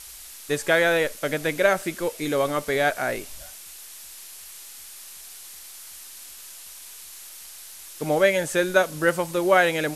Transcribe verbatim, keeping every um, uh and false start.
descarga de paquete gráfico y lo van a pegar ahí. Como ven en Zelda Breath of the Wild, en el